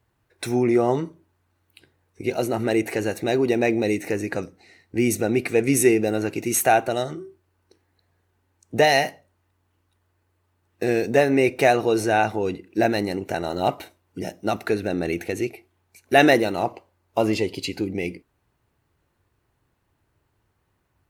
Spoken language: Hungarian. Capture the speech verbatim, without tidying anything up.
tvúljom, ugye aznap merítkezett meg, ugye megmerítkezik a vízben, mikve vizében az, aki tisztátalan, de, de még kell hozzá, hogy lemenjen utána a nap, ugye napközben merítkezik, lemegy a nap, az is egy kicsit úgy még